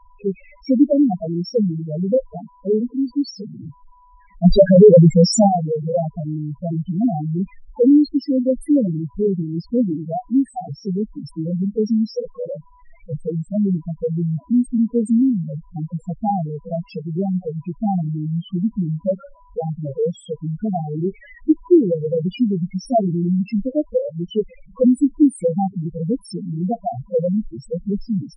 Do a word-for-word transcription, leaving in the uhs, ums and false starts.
si è dipanata all'insegno della libertà e della trasmissione. La sua carriera di fossario è durata nei quarantanove anni con una specializzazione in studi di sua vita in falsi dottisti del ventesimo secolo e con il fondo di capellino infinitesimale, anche fatale, tracce di bianco di titanio in un suo dipinto, quadro rosso con cavalli, di cui aveva deciso di fissare nel millenovecentoquattordici come fittizia data di produzione da parte dell'artista professionista.